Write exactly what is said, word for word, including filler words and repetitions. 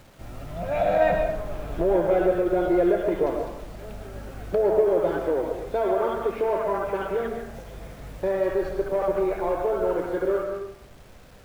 More valuable than the Olympic one. More good than so. Now we're on to the short horn champion. Uh, this is the property of well-known exhibitor